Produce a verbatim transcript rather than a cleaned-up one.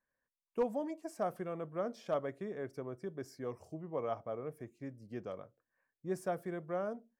دوم اینکه سفیران برند شبکه ارتباطی بسیار خوبی با رهبران فکری دیگه دارن. یه سفیر برند